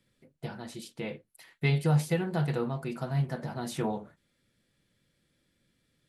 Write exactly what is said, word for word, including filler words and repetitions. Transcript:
って話して、勉強はしてるんだけどうまくいかないんだって話を